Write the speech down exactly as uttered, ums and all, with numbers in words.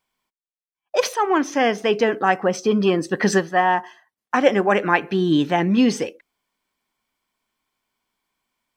If someone says they don't like West Indians because of their, I don't know what it might be, their music,